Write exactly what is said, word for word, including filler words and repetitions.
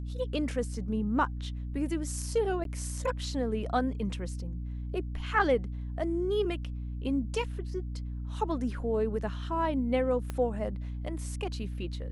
He interested me much because he was so exceptionally uninteresting. A pallid, anemic, indefinite hobbledehoy with a high, narrow forehead and sketchy features.